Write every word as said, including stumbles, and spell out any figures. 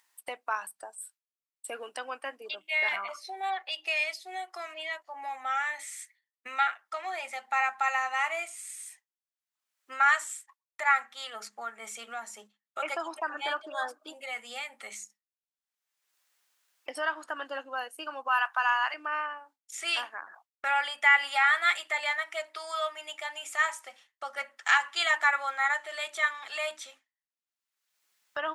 de pastas, según tengo entendido. Y que, es una, y que es una comida como más, más, ¿cómo dice? Para paladares más tranquilos, por decirlo así. Porque eso justamente lo que iba a decir. Ingredientes. Eso era justamente lo que iba a decir, como para paladares más... Sí. Ajá. Pero la italiana, italiana que tú dominicanizaste, porque aquí la carbonara te le echan leche. Pero